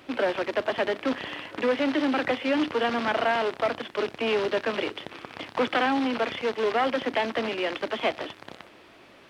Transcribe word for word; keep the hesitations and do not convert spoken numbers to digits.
Però és el que t'ha passat a tu. dues-centes embarcacions podran amarrar al port esportiu de Cambrils. Costarà una inversió global de setanta milions de pessetes.